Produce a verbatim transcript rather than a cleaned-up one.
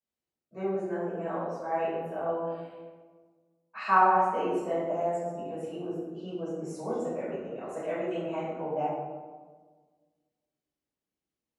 There was nothing else, right? And so how I stayed steadfast was because he was he was the source of everything else, like, everything had to go back